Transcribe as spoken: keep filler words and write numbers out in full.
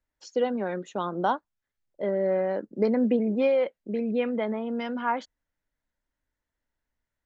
Yetiştiremiyorum şu anda. Eee, benim bilgi bilgim, deneyimim, her